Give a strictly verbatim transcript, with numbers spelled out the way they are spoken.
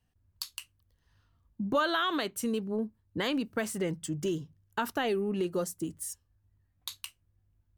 Bola Ahmed Tinubu na im be president today after e rule Lagos State.